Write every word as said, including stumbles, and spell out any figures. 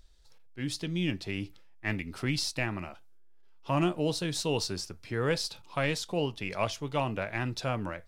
boost immunity, and increase stamina. Hana also sources the purest, highest quality ashwagandha and turmeric,